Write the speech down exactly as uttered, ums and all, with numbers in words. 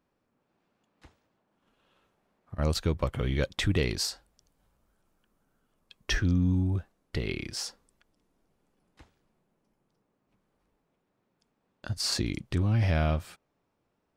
All right, let's go, bucko. You got two days. Two days. Let's see. Do I have...